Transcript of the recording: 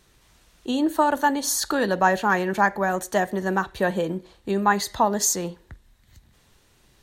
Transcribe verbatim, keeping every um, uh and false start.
Un ffordd annisgwyl y mae rhai yn rhagweld defnydd y mapio hyn yw maes polisi.